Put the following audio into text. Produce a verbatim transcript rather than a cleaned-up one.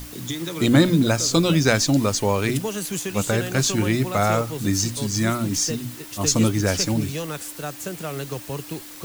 Et même la sonorisation de la soirée va être assurée par les étudiants ici en sonorisation.